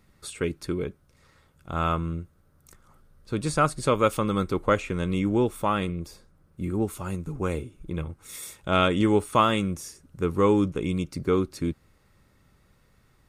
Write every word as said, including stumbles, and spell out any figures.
straight to it. Um, so just ask yourself that fundamental question, and you will find you will find the way. You know, uh, you will find the road that you need to go to.